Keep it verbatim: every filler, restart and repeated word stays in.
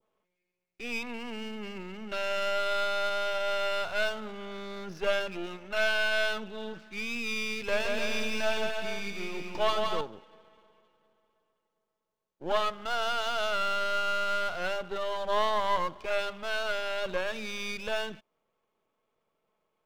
إنا أنزلناه في ليلة القدر وما أدراك ما ليلة